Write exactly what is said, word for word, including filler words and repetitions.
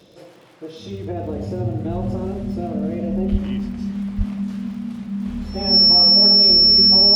The sheave had like seven belts on it, seven or eight, I think. Jesus. Stands about fourteen feet tall.